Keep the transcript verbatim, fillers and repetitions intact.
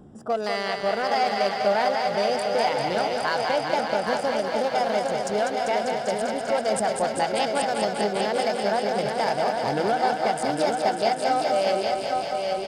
Con la jornada electoral de este año, afecta el proceso de entrega-recepción caso específico de Zapotlanejo, donde el Tribunal Electoral del Estado anuló las casillas cambiando el